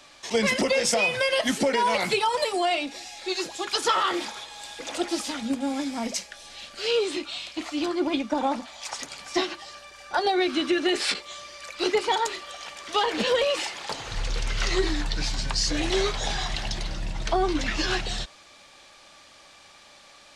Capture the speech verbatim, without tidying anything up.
Linz, put this on. Minutes. You put no, it on. It's the only way. You just put this on. Put this on. You know I'm right. Please. It's the only way. You've got all the stuff on the rig to do this. Put this on. But please. This is insane. Oh my God.